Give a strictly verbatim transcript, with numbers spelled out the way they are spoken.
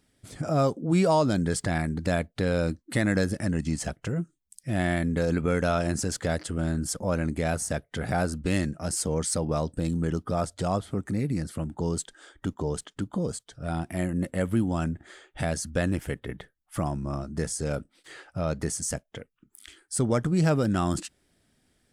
Uh, we all understand that uh, Canada's energy sector and Alberta and Saskatchewan's oil and gas sector has been a source of well-paying middle-class jobs for Canadians from coast to coast to coast. Uh, and everyone has benefited from uh, this, uh, uh, this sector. So what we have announced